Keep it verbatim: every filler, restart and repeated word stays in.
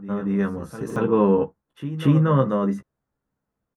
No, digamos, ¿es algo chino? No, dice.